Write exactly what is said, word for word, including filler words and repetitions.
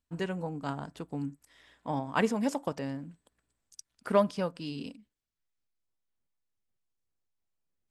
만드는 건가 조금 어, 아리송했었거든. 그런 기억이